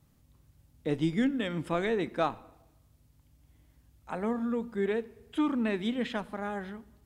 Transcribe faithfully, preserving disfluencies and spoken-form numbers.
E digunnen fagué de ca. Alors lo curet torne a dir esa frase